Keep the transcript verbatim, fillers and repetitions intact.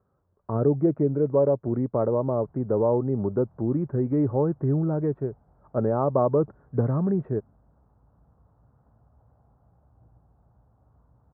આરોગ્ય કેન્દ્ર દ્વારા પૂરી પાડવામાં આવતી દવાઓની મુદત પૂરી થઈ ગઈ હોય તેવું લાગે છે અને આ બાબત ડરામણી છે.